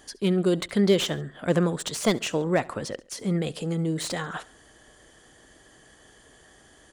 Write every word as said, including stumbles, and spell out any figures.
in good condition are the most essential requisites in making a new staff.